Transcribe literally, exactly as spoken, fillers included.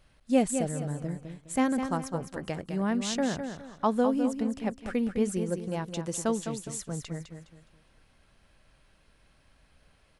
Yes, said her mother. Santa Claus won't forget you, I'm sure, although he's been kept pretty busy looking after the soldiers this winter.